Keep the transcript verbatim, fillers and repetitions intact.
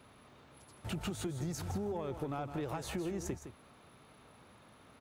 tout, tout ce discours qu'on a appelé rassuriste,